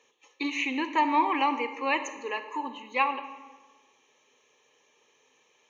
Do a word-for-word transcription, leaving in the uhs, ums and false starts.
Il fut notamment l'un des poètes de la cour du jarl.